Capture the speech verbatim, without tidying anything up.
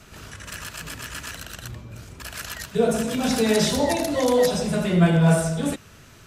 では続きまして正面の写真撮影に参ります。